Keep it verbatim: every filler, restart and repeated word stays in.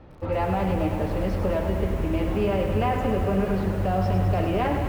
El programa de alimentación escolar desde el primer día de clase, los buenos resultados en calidad